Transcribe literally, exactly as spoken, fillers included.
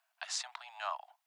I simply know